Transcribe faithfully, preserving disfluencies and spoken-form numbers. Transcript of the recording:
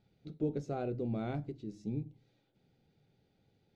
muito pouco essa área do marketing, assim.